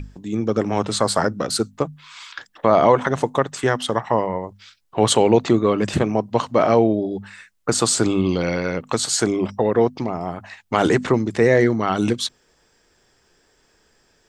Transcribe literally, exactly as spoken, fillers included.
دين بدل ما هو تسع ساعات بقى ستة. فأول حاجة فكرت فيها بصراحة هو صولاتي وجولاتي في المطبخ بقى، وقصص ال قصص الحوارات مع مع الإبرون بتاعي ومع اللبس